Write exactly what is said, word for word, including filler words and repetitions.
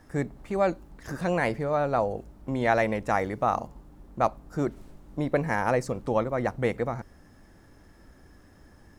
คือพี่ว่าคือข้างในพี่ว่าเรามีอะไรในใจหรือเปล่าแบบคือมีปัญหาอะไรส่วนตัวหรือเปล่าอยากเบรกหรือเปล่า